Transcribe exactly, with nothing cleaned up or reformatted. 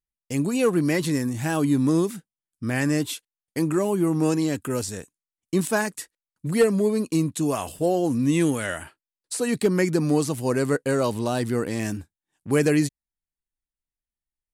And we are reimagining how you move, manage, and grow your money across it. In fact, we are moving into a whole new era, so you can make the most of whatever era of life you're in, whether it's